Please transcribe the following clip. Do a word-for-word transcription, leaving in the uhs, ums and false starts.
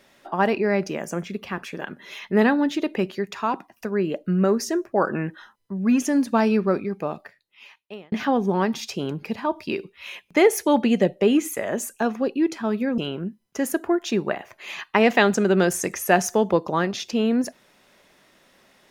Audit your ideas. I want you to capture them. And then I want you to pick your top three most important reasons why you wrote your book and how a launch team could help you. This will be the basis of what you tell your team to support you with. I have found some of the most successful book launch teams